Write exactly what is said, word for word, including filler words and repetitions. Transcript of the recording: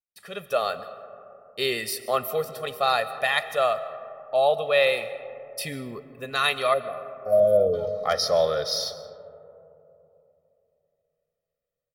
could have done is on fourth and twenty-five, backed up all the way to the nine-yard line. Oh, I saw this.